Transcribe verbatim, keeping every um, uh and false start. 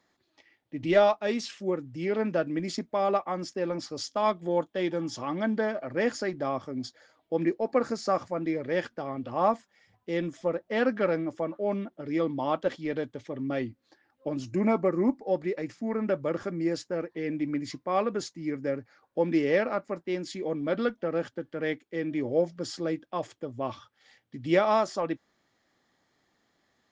Die D A eis voortdurend dat munisipale aanstellings gestaak word tydens hangende regsuitdagings om die oppergesag van die reg te handhaaf en verergering van onreëlmatighede te vermy. Ons doen 'n beroep op die uitvoerende burgemeester en die munisipale bestuurder om die heradvertensie onmiddellik terug te trek en die hofbesluit af te wag. Die D A sal die